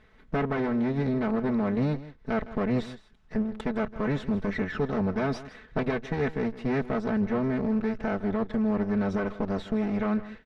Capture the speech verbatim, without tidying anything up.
در بیانیه این نهاد مالی در پاریس که در پاریس منتشر شد آمده است اگرچه اف ای تی اف از انجام عمده تغییرات مورد نظر خود از سوی ایران